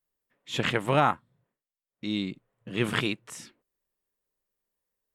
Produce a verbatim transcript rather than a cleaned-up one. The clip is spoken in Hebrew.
שחברה היא רווחית,